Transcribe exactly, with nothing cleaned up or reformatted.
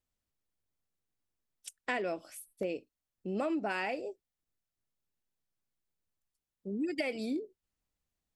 Alors, c'est Mumbai, New Delhi,